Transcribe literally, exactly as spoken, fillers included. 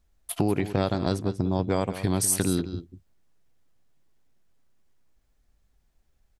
اسطوري فعلا، اثبت ان هو بيعرف يمثل.